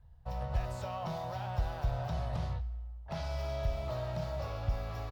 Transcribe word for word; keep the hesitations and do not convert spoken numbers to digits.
and that's alright.